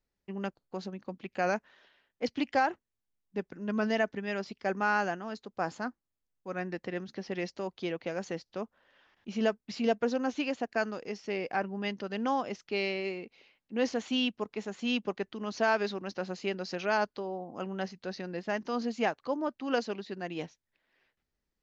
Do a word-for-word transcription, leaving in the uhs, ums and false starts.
una cosa muy complicada, explicar de, pr- de manera primero así calmada, ¿no? Esto pasa, por ende tenemos que hacer esto o quiero que hagas esto. Y si la, si la persona sigue sacando ese argumento de no, es que no es así, porque es así, porque tú no sabes o no estás haciendo hace rato, o alguna situación de esa, entonces ya, ¿cómo tú la solucionarías?